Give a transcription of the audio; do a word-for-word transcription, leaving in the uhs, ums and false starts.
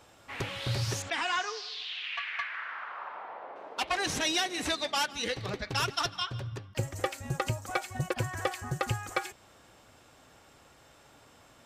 मेहरारू अपने सैया जी से को बात ये कहता का कहता